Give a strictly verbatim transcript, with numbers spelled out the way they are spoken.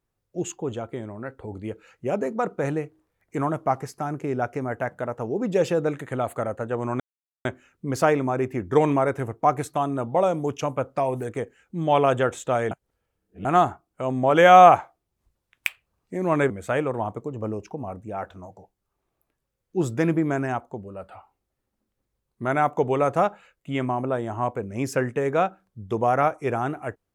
اس کو جا کے انہوں نے ٹھوک دیا. یاد ایک بار پہلے انہوں نے پاکستان کے علاقے میں اٹیک کرا تھا, وہ بھی جیش عدل کے خلاف کرا تھا, جب انہوں نے مسائل ماری تھی, ڈرون مارے تھے, پھر پاکستان نے بڑے مچھوں پہ تاؤ دے کے مولا جٹ سٹائل ہے نا, مولیا, انہوں نے مسائل اور وہاں پہ کچھ بلوچ کو مار دیا, آٹھ نو کو. اس دن بھی میں نے آپ کو بولا تھا میں نے آپ کو بولا تھا کہ یہ معاملہ یہاں پہ نہیں سلٹے گا, دوبارہ ایران